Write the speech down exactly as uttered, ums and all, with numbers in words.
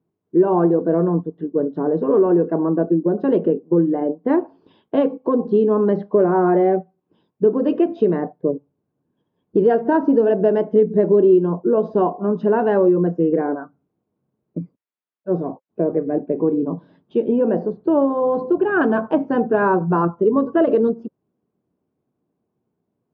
l'olio, però non tutto il guanciale, solo l'olio che ha mandato il guanciale che è bollente, e continuo a mescolare. Dopodiché ci metto, in realtà si dovrebbe mettere il pecorino, lo so, non ce l'avevo, io ho messo il grana, lo so, però che va il pecorino. Ci- io ho messo sto, sto grana e sempre a sbattere, in modo tale che non si